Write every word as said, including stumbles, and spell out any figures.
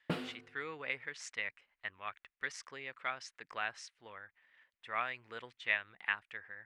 She threw away her stick and walked briskly across the glass floor, drawing Little Gem after her.